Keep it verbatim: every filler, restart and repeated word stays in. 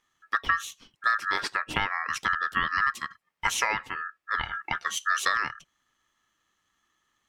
because that desktop server is going to be very limited aside from, you know, like a spare satellite.